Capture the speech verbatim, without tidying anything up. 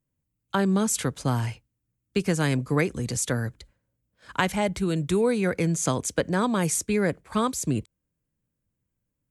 I must reply, because I am greatly disturbed. I've had to endure your insults, but now my spirit prompts me